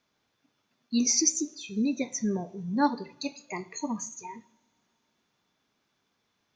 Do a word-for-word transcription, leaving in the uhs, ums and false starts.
Il se situe immédiatement au nord de la capitale provinciale.